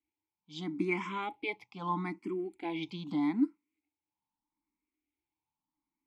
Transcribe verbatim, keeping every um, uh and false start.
že běhá pět kilometrů každý den?